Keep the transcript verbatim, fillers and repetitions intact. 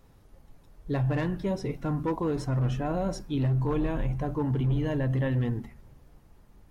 Las branquias están poco desarrolladas y la cola está comprimida lateralmente.